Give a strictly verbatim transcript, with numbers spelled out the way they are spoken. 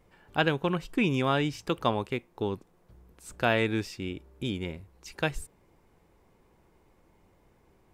あ、でもこの低い庭石とかも結構使えるし、いいね。地下室。